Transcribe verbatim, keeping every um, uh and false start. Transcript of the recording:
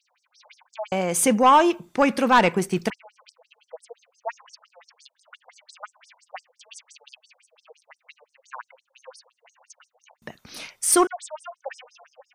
Eh, se vuoi, puoi trovare questi tre. Sono